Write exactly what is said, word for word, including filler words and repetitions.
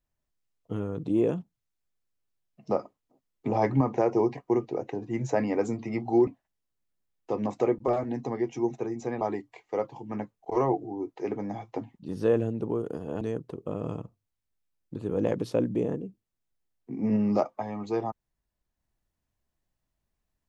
آه، دقيقة. لا، الهجمة بتاعت ووتر بولو بتبقى ثلاثين ثانية، لازم تجيب جول. طب نفترض بقى ان انت ما جبتش جول في ثلاثين ثانية اللي عليك، فلا بتاخد منك الكورة وتقلب الناحية التانية. دي زي الهاند بول يعني، هي بتبقى بتبقى لعب سلبي يعني. مم، لا هي مش زي الهجمة.